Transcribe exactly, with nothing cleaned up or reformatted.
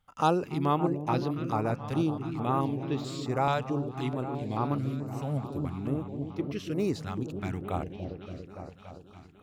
الامام الاعظم اعلیٰ ترین امام تہٕ سراج الائمہ امامن ہُنٛد ژوٗنٛٹھ تہِ وننہٕ، تِم چھِ سنی اسلامٕکۍ پیروکار۔